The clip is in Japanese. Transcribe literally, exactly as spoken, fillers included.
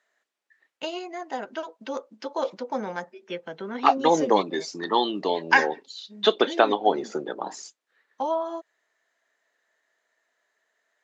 ええ、なんだろう、どどどこどこの街っていうか、どのあ、辺にロン住んでるんですか？ドンですね。ロンドンあ、のちょっと北の方にうん。住んでます。ああ。